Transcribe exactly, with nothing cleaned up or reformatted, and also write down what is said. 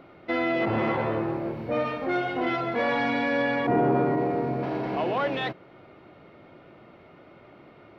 Award next.